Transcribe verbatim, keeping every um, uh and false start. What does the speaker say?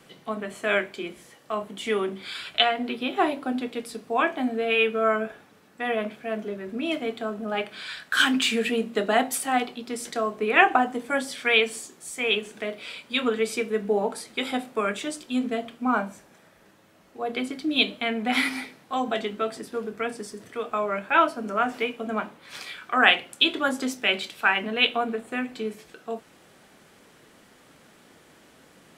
on the thirtieth of June, and yeah, I contacted support and they were very unfriendly with me. They told me like, can't you read the website, it is still there, but the first phrase says that you will receive the box you have purchased in that month. What does it mean? And then all budget boxes will be processed through our house on the last day of the month. Alright, it was dispatched finally on the thirtieth of